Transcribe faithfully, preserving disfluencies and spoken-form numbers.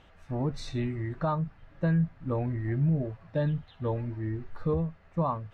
弗其鱼纲灯笼鱼目灯笼鱼科状